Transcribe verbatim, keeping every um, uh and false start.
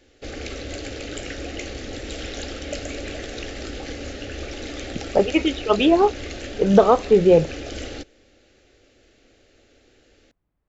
فتيجي تشربيها اتضغطتي زيادة.